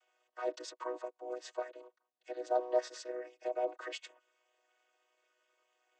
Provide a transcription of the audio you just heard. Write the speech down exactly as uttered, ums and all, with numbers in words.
I disapprove of boys fighting. It is unnecessary and unchristian.